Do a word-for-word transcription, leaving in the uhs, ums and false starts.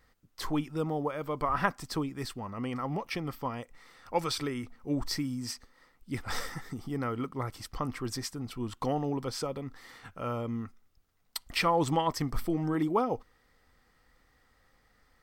tweet them or whatever, but I had to tweet this one. I mean, I'm watching the fight. Obviously, Ortiz, you know, you know looked like his punch resistance was gone all of a sudden. Um, Charles Martin performed really well.